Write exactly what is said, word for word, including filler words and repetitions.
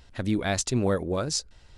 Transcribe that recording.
Have you asked him where it was?